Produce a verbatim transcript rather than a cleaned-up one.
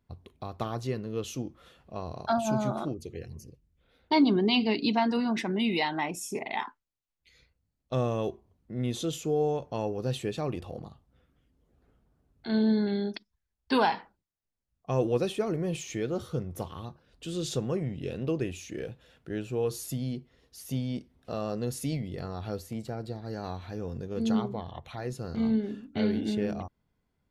啊搭建那个数啊数据呃，库这个样子。那你们那个一般都用什么语言来写呀？呃，你是说呃我在学校里头吗？嗯，对，啊、我在学校里面学的很杂，就是什么语言都得学，比如说 C、C 呃那个 C 语言啊，还有 C 加加呀，还有那个 嗯 Java、Python 啊，嗯还有一些啊。嗯嗯